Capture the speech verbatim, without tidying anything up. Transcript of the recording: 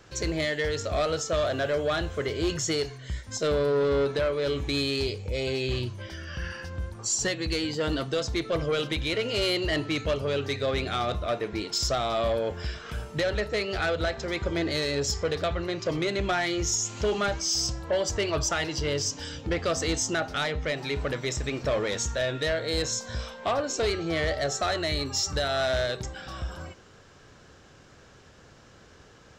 In here there is also another one for the exit, so there will be a segregation of those people who will be getting in and people who will be going out on the beach. So the only thing I would like to recommend is for the government to minimize too much posting of signages, because it's not eye friendly for the visiting tourists. And there is also in here a signage that